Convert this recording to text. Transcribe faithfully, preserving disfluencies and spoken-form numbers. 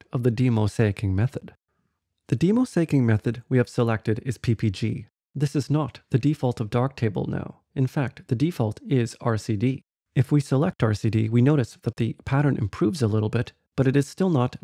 of the demosaicing method. The demosaicing method we have selected is P P G. This is not the default of Darktable now. In fact, the default is R C D. If we select R C D, we notice that the pattern improves a little bit, but it is still not